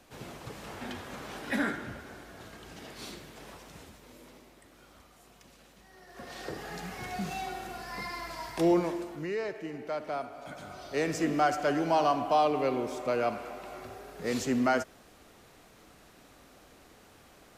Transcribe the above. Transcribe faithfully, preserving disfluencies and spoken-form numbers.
Kun mietin tätä ensimmäistä Jumalan palvelusta ja ensimmäistä